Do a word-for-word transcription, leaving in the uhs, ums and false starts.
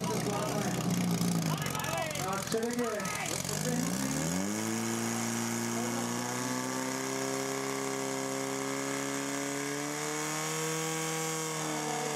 चलेंगे